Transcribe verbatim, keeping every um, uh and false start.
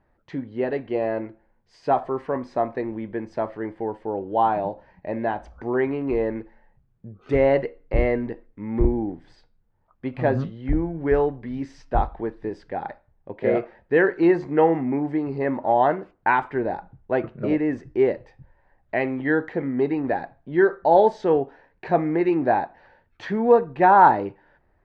to yet again suffer from something we've been suffering for for a while, and that's bringing in dead end moves, because mm-hmm. you will be stuck with this guy. Okay, yeah. There is no moving him on after that. Like no. It is it, and you're committing that. You're also committing that to a guy